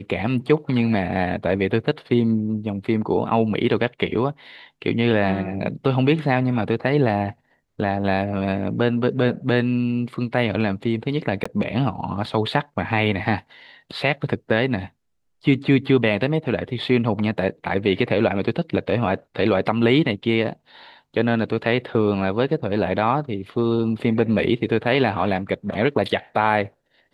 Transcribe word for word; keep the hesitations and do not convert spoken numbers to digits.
cảm một chút, nhưng mà tại vì tôi thích phim dòng phim của Âu Mỹ rồi các kiểu á, kiểu như là Ừ. tôi không biết sao nhưng mà tôi thấy là là là bên bên bên bên phương Tây họ làm phim, thứ nhất là kịch bản họ sâu sắc và hay nè ha, sát với thực tế nè, chưa chưa chưa bàn tới mấy thể loại thi siêu anh hùng nha, tại tại vì cái thể loại mà tôi thích là thể loại thể loại tâm lý này kia á, cho nên là tôi thấy thường là với cái thể loại đó thì phương phim bên Mỹ thì tôi thấy là họ làm kịch bản rất là chặt tay,